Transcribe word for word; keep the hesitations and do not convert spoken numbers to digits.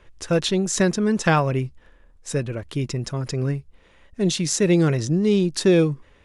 "Touching sentimentality," said Rakitin tauntingly. "And she's sitting on his knee, too.